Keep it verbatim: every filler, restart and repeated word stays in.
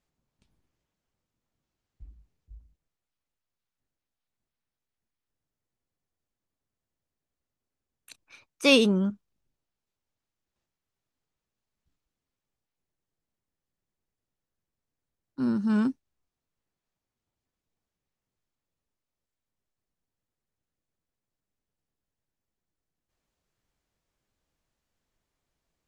จริงอือหือ